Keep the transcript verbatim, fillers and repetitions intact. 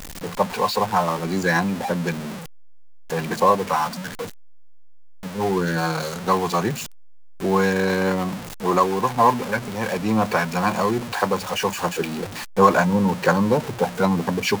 الجيتار بتبقى صراحة لذيذة يعني. بحب ال- الجيتار بتاع جو جو ظريف. و... ولو رحنا برضه الآلات اللي هي القديمة بتاعت زمان قوي كنت بحب أشوفها في ال- اللي هو القانون والكلام ده. كنت أحيانا بحب أشوف